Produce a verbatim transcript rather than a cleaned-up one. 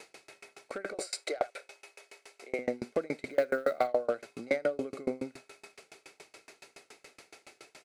critical step in putting together our Nano Lagoon